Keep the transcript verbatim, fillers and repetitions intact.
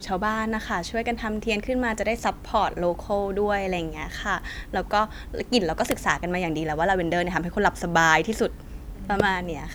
ชาวบ้านนะคะช่วยกันทำเทียนขึ้นมาจะได้ซัพพอร์ตโลคอลด้วยอะไรอย่างเงี้ยค่ะแล้วก็กลิ่นเราก็ศึกษากันมาอย่างดีแล้วว่าลาเวนเดอร์เนี่ยทำให้คนหลับสบายที่สุดประมาณเนี้ย